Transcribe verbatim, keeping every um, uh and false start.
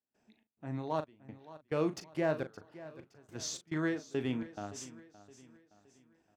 and loving go together with the Spirit living in us.